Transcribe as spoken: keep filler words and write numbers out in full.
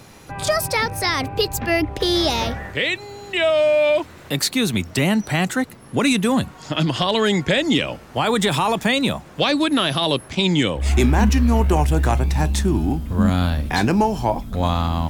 Just outside Pittsburgh, P A. Pino! Excuse me, Dan Patrick? What are you doing? I'm hollering Peno. Why would you jalapeno? Why wouldn't I jalapeno? Imagine your daughter got a tattoo. Right. And a mohawk. Wow.